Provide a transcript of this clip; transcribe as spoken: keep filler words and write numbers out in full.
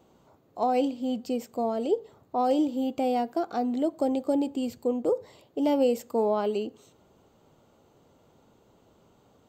Oil heat చేసుకోవాలి. Oil heat అయ్యాక అందులో కొన్ని కొన్ని తీసుకుంటూ ఇలా వేసుకోవాలి.